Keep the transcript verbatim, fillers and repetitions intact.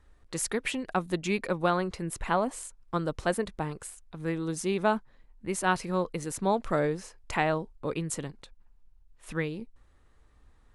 Description of the Duke of Wellington's palace on the pleasant banks of the Lusiva. This article is a small prose, tale, or incident. three.